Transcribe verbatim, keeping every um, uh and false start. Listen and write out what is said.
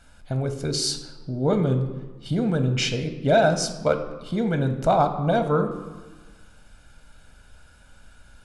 And with this woman, human in shape, yes, but human in thought, never.